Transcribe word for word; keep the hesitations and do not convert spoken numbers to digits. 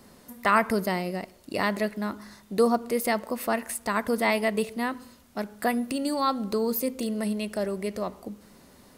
Start हो जाएगा। याद रखना, दो हफ्ते से आपको फ़र्क स्टार्ट हो जाएगा दिखना, और कंटिन्यू आप दो से तीन महीने करोगे तो आपको